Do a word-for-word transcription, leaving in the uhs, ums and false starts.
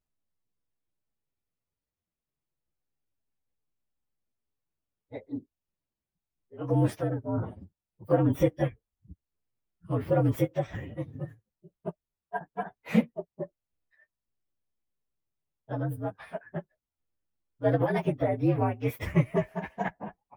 رقم مشترك، الكرة من ستة، هو الكرة من ستة. خلاص بقى. ما انا بقول لك انت قديم وعجزت.